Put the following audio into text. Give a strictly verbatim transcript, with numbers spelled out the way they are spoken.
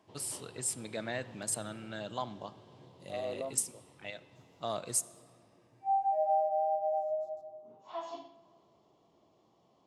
بص، اسم جماد مثلا لمبة. اه آه اسم لمبة. حيوان. اه اسم.